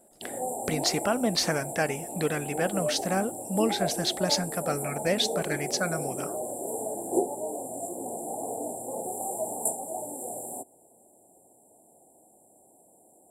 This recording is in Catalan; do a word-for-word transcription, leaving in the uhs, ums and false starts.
Principalment sedentari, durant l'hivern austral, molts es desplacen cap al nord-est per realitzar la muda.